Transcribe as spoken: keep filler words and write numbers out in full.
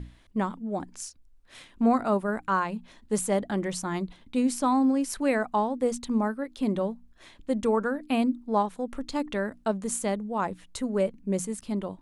Not once. Moreover, I, the said undersigned, do solemnly swear all this to Margaret Kendall, the daughter and lawful protector of the said wife, to wit, Missus Kendall.